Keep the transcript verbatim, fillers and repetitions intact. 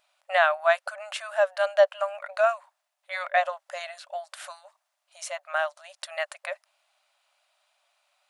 Now, why couldn't you have done that long ago, you addle-pated old fool, he said mildly to Netteke.